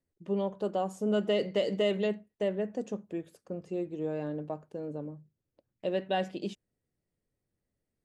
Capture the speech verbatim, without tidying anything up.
Bu noktada aslında de, de- devlet devlet de çok büyük sıkıntıya giriyor yani baktığın zaman. Evet belki iş